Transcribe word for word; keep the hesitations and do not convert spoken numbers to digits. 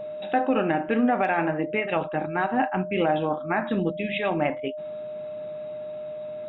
Està coronat per una barana de pedra alternada amb pilars ornats amb motius geomètrics.